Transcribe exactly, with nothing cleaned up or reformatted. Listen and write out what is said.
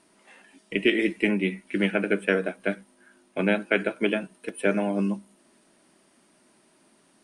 Ити иһиттиҥ дии, кимиэхэ да кэпсээбэтэхтэр, уонна эн хайдах билэн, кэпсээн оҥоһуннуҥ